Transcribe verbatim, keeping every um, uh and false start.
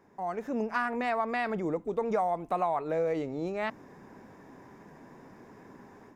อ๋อนี่คือมึงอ้างแม่ว่าแม่มาอยู่แล้วกูต้องยอมตลอดเลยอย่างนี้ไง